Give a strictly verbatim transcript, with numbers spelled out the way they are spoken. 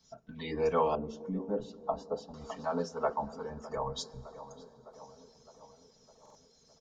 Lideró a los Clippers hasta semifinales de la Conferencia Oeste.